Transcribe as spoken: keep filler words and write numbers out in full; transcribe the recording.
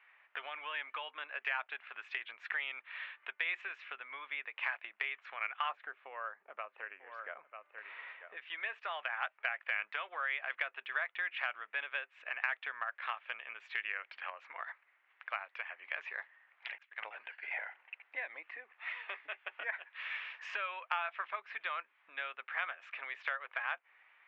The one William Goldman adapted for the stage and screen, the basis for the movie that Kathy Bates won an Oscar for about thirty years ago. About thirty years ago. If you missed all that back then, don't worry, I've got the director, Chad Rabinowitz, and actor Mark Coffin in the studio to tell us more. Glad to have you guys here. Thanks for coming. Glad to be here. Yeah, me too. Yeah. So, uh, for folks who don't know the premise, can we start with that?